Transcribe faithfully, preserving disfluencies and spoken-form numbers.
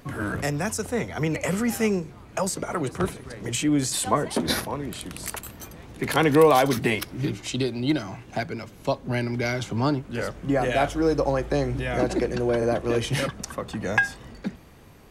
her. And that's the thing. I mean, everything else about her was perfect. I mean, she was smart, she was funny, she was the kind of girl I would date. She didn't, you know, happen to fuck random guys for money. Yeah. Yeah, yeah. That's really the only thing yeah. that's getting in the way of that relationship. Fuck you guys.